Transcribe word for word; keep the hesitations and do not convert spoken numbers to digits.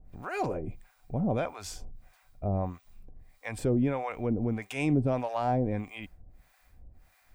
Really? Wow, that was... Um, and so, you know, when, when when the game is on the line and... He,